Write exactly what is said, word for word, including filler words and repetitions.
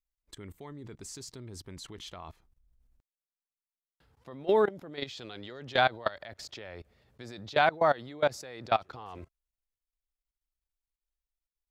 to inform you that the system has been switched off. For more information on your Jaguar X J, visit jaguar U S A dot com.